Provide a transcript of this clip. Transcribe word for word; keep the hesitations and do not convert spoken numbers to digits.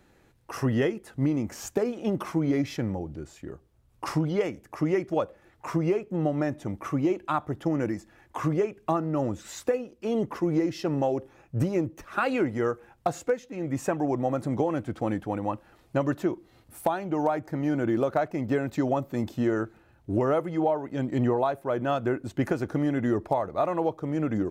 Create, meaning stay in creation mode this year. Create. Create what? Create momentum, create opportunities, create unknowns. Stay in creation mode the entire year, especially in December with momentum going into twenty twenty-one. Number two, find the right community. Look, I can guarantee you one thing here. Wherever you are in, in your life right now, there, it's because of the community you're part of. I don't know what community you're